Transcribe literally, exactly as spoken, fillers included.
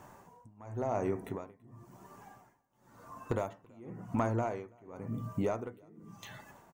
महिला आयोग के बारे में, राष्ट्रीय महिला आयोग के बारे में याद रखिए।